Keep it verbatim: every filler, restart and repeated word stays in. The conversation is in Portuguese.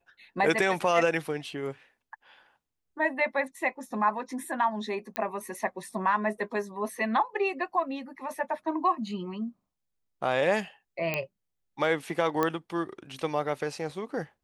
Mas Eu tenho um depois, paladar infantil. mas depois que você acostumar, vou te ensinar um jeito para você se acostumar, mas depois você não briga comigo que você tá ficando gordinho, hein? Ah, é? É. Mas ficar gordo por de tomar café sem açúcar?